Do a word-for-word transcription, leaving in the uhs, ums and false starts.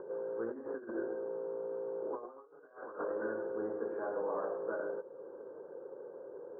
We used to do, well, most of the time when we used to chat a lot, but